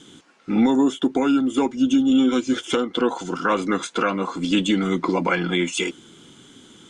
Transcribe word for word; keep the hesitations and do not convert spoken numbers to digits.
Мы выступаем за объединение таких центров в разных странах в единую глобальную сеть.